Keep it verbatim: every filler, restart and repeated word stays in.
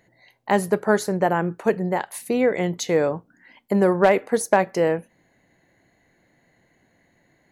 as the person that I'm putting that fear into in the right perspective